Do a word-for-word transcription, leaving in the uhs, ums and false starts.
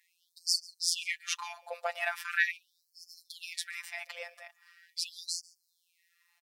Seguimos con compañera Ferrey, experiencia de cliente. Sí.